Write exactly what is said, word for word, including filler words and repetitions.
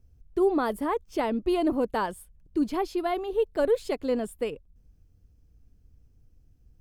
तू माझा चॅम्पियन होतास! तुझ्याशिवाय मी हे करूच शकले नसते.